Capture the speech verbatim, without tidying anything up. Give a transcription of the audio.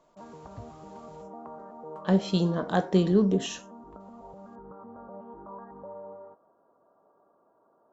афина, а ты любишь?